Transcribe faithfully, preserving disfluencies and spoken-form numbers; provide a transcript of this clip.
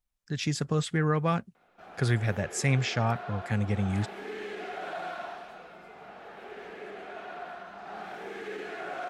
that she's supposed to be a robot? Because we've had that same shot where we're kind of getting used.